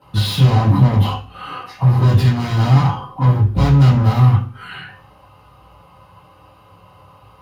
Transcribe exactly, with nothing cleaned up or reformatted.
Se rencontre au Guatemala, au Panama,